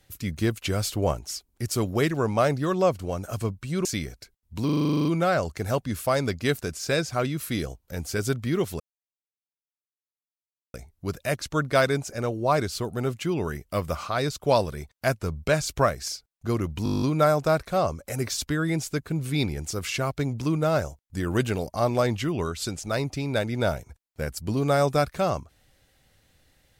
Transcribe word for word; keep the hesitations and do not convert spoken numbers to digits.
If you give just once, it's a way to remind your loved one of a beautiful see it. Blue Nile can help you find the gift that says how you feel and says it beautifully. With expert guidance and a wide assortment of jewelry of the highest quality at the best price. Go to Blue Nile dot com and experience the convenience of shopping Blue Nile, the original online jeweler since nineteen ninety-nine. That's Blue Nile dot com.